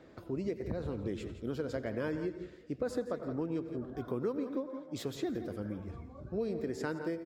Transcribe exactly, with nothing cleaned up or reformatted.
jurídica, que en este caso son de ellos, que no se la saca a nadie, y pasa el patrimonio económico y social de esta familia. Muy interesante.